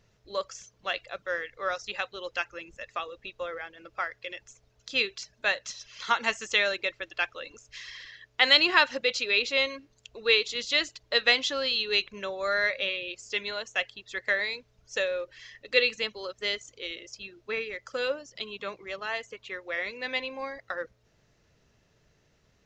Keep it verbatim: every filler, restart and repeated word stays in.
looks like a bird, or else you have little ducklings that follow people around in the park, and it's cute, but not necessarily good for the ducklings. And then you have habituation, which is just eventually you ignore a stimulus that keeps recurring. So a good example of this is you wear your clothes and you don't realize that you're wearing them anymore, or